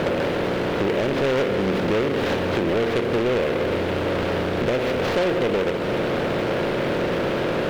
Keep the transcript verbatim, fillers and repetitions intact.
to enter these gates to worship the Lord. That's so for the